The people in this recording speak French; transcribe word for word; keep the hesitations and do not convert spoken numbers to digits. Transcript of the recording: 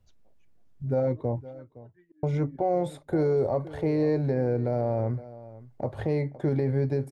D'accord. Je pense que après le- la, après que les vedettes